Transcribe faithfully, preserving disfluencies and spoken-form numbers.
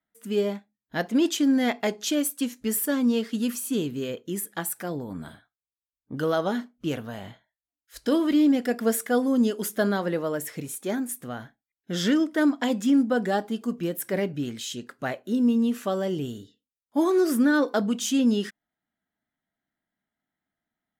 отмеченное отчасти в писаниях Евсевия из Аскалона. Глава первая. В то время как в Аскалоне устанавливалось христианство, жил там один богатый купец-корабельщик по имени Фалалей. Он узнал об учении